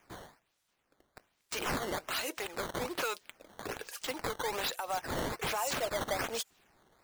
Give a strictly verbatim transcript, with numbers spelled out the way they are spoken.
die anderen dabei bin. Das klingt so, das klingt so komisch, aber ich weiß ja, dass das nicht